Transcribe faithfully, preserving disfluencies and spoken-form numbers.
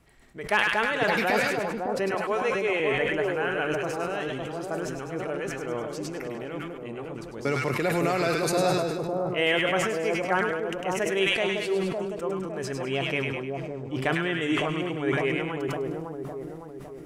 Me cambia la verdad, se enojó de que, de que la funaron la vez pasada y entonces tal vez se enoje otra vez, pero chisme primero, enojo después. ¿Pero por qué la funaron la vez pasada? Eh, lo que pasa es que Cam, esa Greca hizo un TikTok donde se moría Gemo. Y Cam me dijo a mí como de que no,